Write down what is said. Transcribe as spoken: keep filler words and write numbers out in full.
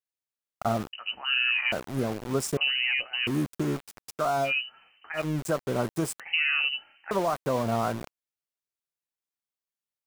Um, uh, you know, listen to YouTube, subscribe, thumbs up in our Discord. We have a lot going on.